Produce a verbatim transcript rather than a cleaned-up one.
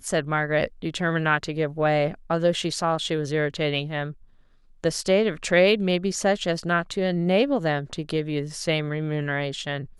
said Margaret, determined not to give way, although she saw she was irritating him. The state of trade may be such as not to enable them to give you the same remuneration.